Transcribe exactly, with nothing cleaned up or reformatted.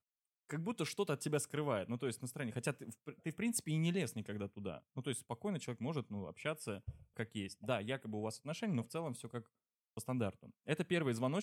как будто что-то от тебя скрывает, ну, то есть настроение, хотя ты, ты, в принципе, и не лез никогда туда, ну, то есть спокойно человек может, ну, общаться как есть, да, якобы у вас отношения, но в целом все как по стандарту. Это первый звоночек,